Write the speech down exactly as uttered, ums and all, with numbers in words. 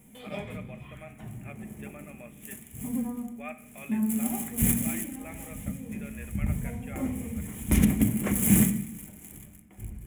ଭାରତର ବର୍ତ୍ତମାନ ସୁଦ୍ଧା ବିଦ୍ୟମାନ ମସଜିଦ୍ ୱାକ୍ ଅଲ୍ ଇସଲାମ ବା ଇସଲାମର ଶକ୍ତିର ନିର୍ମାଣ କାର୍ଯ୍ୟ ଆରମ୍ଭ କରିଛି।